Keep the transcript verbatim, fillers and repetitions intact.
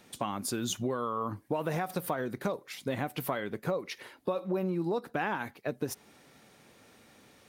responses were, well, they have to fire the coach. They have to fire the coach. But when you look back at the